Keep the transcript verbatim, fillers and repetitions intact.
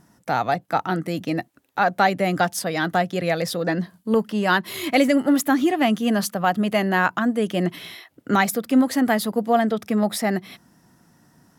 vaikka antiikin taiteen katsojaan tai kirjallisuuden lukijaan. Eli mun mielestä on hirveän kiinnostavaa, että miten nämä antiikin naistutkimuksen tai sukupuolen tutkimuksen